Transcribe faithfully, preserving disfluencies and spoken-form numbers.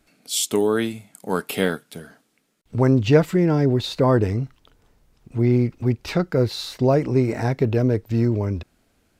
story, or character? When Jeffrey and I were starting, we, we took a slightly academic view one day.